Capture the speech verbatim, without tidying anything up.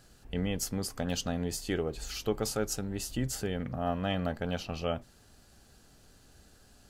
имеет смысл, конечно, инвестировать. Что касается инвестиций, наверное, конечно же,